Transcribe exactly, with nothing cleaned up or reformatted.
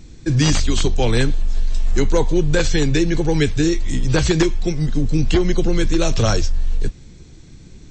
Disse que eu sou polêmico, eu procuro defender e me comprometer, e defender com, com que eu me comprometi lá atrás.